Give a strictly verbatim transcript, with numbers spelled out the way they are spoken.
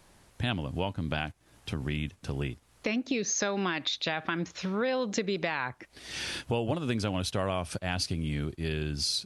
Pamela, welcome back to Read to Lead. Thank you so much, Jeff. I'm thrilled to be back. Well, one of the things I want to start off asking you is